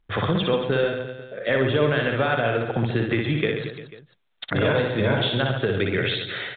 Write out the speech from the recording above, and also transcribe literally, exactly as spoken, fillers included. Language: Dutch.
Vergunst, want uh, Arizona en Nevada, dat komt uh, dit weekend. En ja, dat heeft de ja. Senaat uh, beheerst.